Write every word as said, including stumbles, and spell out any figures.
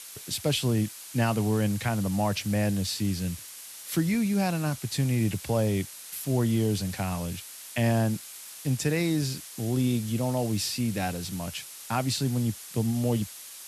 especially now that we're in kind of the March Madness season. For you, you had an opportunity to play four years in college. And in today's league, you don't always see that as much. Obviously, when you the more you